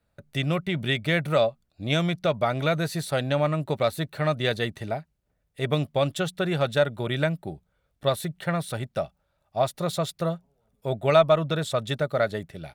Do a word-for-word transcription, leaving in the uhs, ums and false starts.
ତିନୋଟି ବ୍ରିଗେଡ୍‌ର ନିୟମିତ ବାଂଲାଦେଶୀ ସୈନ୍ୟମାନଙ୍କୁ ପ୍ରଶିକ୍ଷଣ ଦିଆଯାଇଥିଲା ଏବଂ ପଞ୍ଚସ୍ତରୀ ହଜାର ଗୋରିଲାଙ୍କୁ ପ୍ରଶିକ୍ଷଣ ସହିତ ଅସ୍ତ୍ରଶସ୍ତ୍ର ଓ ଗୋଳାବାରୁଦରେ ସଜ୍ଜିତ କରାଯାଇଥିଲା ।